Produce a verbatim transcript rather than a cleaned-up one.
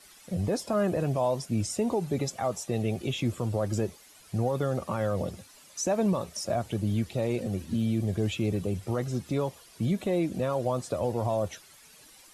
And this time it involves the single biggest outstanding issue from Brexit, Northern Ireland. Seven months after the U K and the E U negotiated a Brexit deal, the U K now wants to overhaul a